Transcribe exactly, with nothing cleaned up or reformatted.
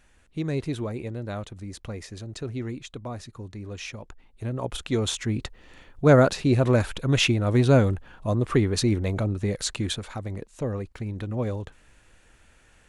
He made his way in and out of these places until he reached a bicycle dealer's shop in an obscure street, whereat he had left a machine of his own on the previous evening under the excuse of having it thoroughly cleaned and oiled.